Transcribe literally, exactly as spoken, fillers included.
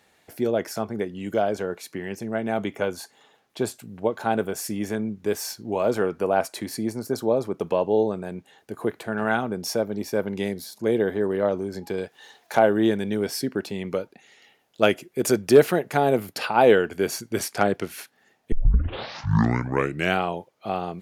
I feel like something that you guys are experiencing right now, because just what kind of a season this was, or the last two seasons this was, with the bubble and then the quick turnaround, and seventy-seven games later, here we are losing to Kyrie and the newest super team. But like, it's a different kind of tired, this this type of right now. Um,